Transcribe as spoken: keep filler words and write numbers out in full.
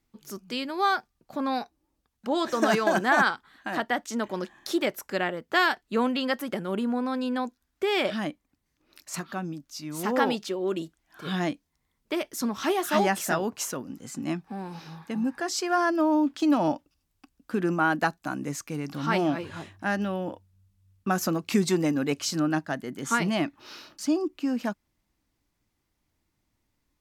ツっていうのはこのボートのような形のこの木で作られた四輪がついた乗り物に乗って、はい、坂道を坂道を降りて、はい、でその速さを競う、速さを競うんですね、うんうんうん、で昔はあの木の車だったんですけれども、はいはいはい、あのまあ、そのきゅうじゅうねんの歴史の中でですね、はい、せんきゅうひゃく